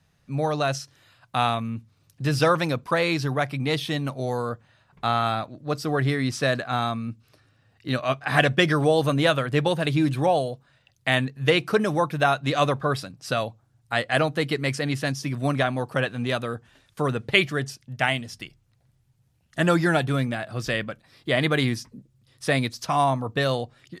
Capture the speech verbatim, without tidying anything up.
more or less um, deserving of praise or recognition, or uh, what's the word here? You said, um, you know, uh, had a bigger role than the other. They both had a huge role, and they couldn't have worked without the other person. So I, I don't think it makes any sense to give one guy more credit than the other for the Patriots dynasty. I know you're not doing that, Jose, but yeah, anybody who's saying it's Tom or Bill,